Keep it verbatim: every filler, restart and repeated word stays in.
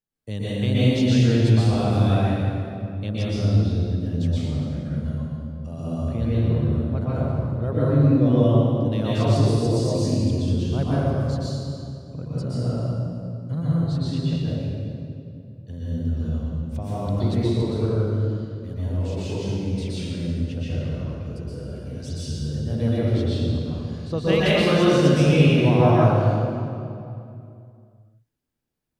And and Angie Strings, Spotify, Amazon, and that's where I'm right now. Uh, Pandora, whatever, wherever you can go. And they also sell C Ds, which is my preference. But uh, I don't know, it's just and uh, follow on Facebook, Twitter, and all social media, check it out. But uh, I guess this is it. And then everything. So thanks for listening to me.